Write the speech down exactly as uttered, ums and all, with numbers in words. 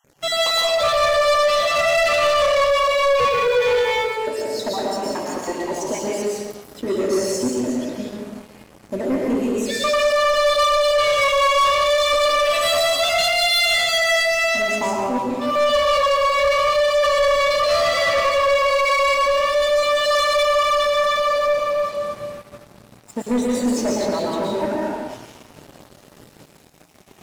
Through this and it repeats. And softly. So here's this section on